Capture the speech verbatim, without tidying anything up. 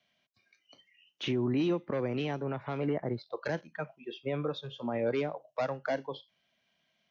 Giulio provenía de una familia aristocrática cuyos miembros en su mayoría ocuparon cargos.